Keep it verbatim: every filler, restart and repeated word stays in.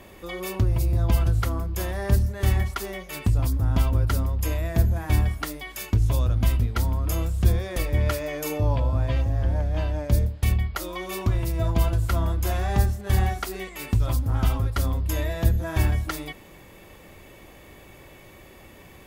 Ooh, I want a song that's nasty, and somehow it don't get past me. It sort of make me wanna say, whoa, hey. Ooh, I want a song that's nasty, and somehow it don't get past me.